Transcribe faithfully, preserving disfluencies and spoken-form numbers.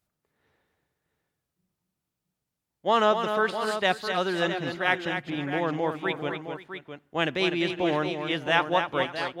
One of One the first of steps, steps other than contractions being more and more frequent when a baby is born is that what breaks.